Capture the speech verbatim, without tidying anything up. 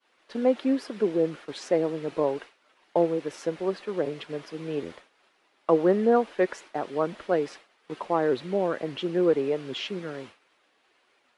To make use of the wind for sailing a boat, only the simplest arrangements are needed. A windmill fixed at one place requires more ingenuity in machinery.